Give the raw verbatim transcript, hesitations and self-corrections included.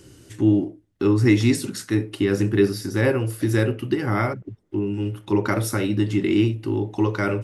Tipo, os registros que, que as empresas fizeram, fizeram tudo errado. Tipo, não colocaram saída direito, ou colocaram